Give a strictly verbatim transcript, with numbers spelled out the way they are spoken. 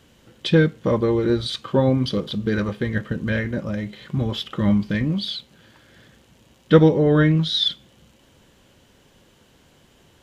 tip, although it is chrome, so it's a bit of a fingerprint magnet like most chrome things. Double O-rings.